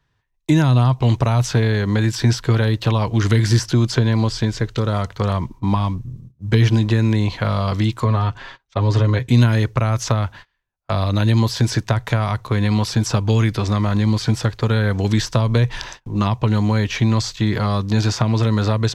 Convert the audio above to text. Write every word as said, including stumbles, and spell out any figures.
Iná náplň práce medicínskeho riaditeľa už v existujúcej nemocnice, ktorá, ktorá má bežný denný výkon a samozrejme iná je práca na nemocnici taká, ako je nemocnica Bory, to znamená nemocnica, ktorá je vo výstavbe. Náplňou mojej činnosti dnes je samozrejme zabezpečenie